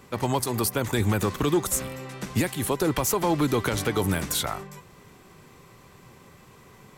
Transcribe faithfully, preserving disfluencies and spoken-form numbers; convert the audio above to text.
za pomocą dostępnych metod produkcji. Jaki fotel pasowałby do każdego wnętrza?